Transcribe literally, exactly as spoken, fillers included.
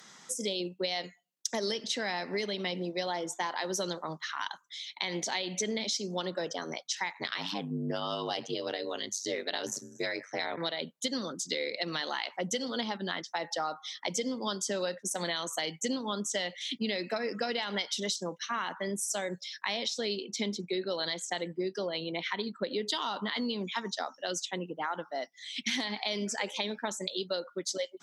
where a lecturer really made me realize that I was on the wrong path and I didn't actually want to go down that track. Now, I had no idea what I wanted to do, but I was very clear on what I didn't want to do in my life. I didn't want to have a nine to five job. I didn't want to work for someone else. I didn't want to, you know, go, go down that traditional path. And so I actually turned to Google and I started Googling, you know, how do you quit your job? Now, I didn't even have a job, but I was trying to get out of it. And I came across an ebook which led me